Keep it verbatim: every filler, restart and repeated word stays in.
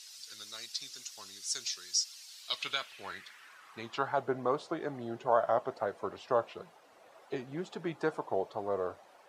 in the nineteenth and twentieth centuries. Up to that point, nature had been mostly immune to our appetite for destruction. It used to be difficult to litter,